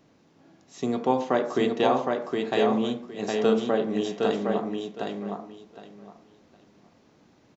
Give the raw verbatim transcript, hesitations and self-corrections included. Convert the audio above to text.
Singapore Fried Kway Tiao, Hae Mee and Stir Fried Mee Tai Mak